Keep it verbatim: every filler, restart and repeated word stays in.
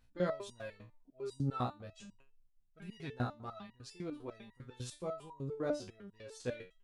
Barrow's name was not mentioned, but he did not mind, as he was waiting for the disposal of the residue of the estate.